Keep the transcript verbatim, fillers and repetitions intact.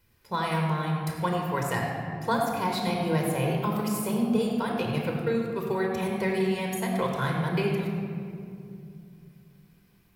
Fly online twenty-four seven. Plus, CashNet U S A offers same-day funding if approved before ten thirty a m Central Time, Monday through